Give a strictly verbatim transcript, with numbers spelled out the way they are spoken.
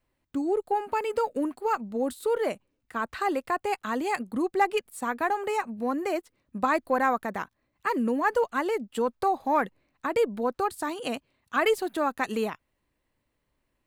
Tour company ᱫᱚ ᱩᱱᱠᱩᱣᱟᱜ ᱵᱳᱨᱥᱩᱨ ᱨᱮ ᱠᱟᱛᱷᱟ ᱞᱮᱠᱟᱛᱮ ᱟᱞᱮᱭᱟᱜ ᱜᱨᱩᱯ ᱞᱟᱹᱜᱤᱫ ᱥᱟᱜᱟᱲᱚᱢ ᱨᱮᱭᱟᱜ ᱵᱚᱱᱫᱮᱡ ᱵᱟᱭ ᱠᱚᱨᱟᱣ ᱟᱠᱟᱫᱟ ᱟᱨ ᱱᱚᱶᱟ ᱫᱚ ᱟᱞᱮ ᱡᱚᱛᱚ ᱦᱚᱲ ᱟᱹᱰᱤ ᱵᱚᱛᱚᱨ ᱥᱟᱹᱦᱤᱡᱼᱮ ᱟᱹᱲᱤᱥ ᱦᱚᱪᱚ ᱟᱠᱟᱫ ᱞᱮᱭᱟ ᱾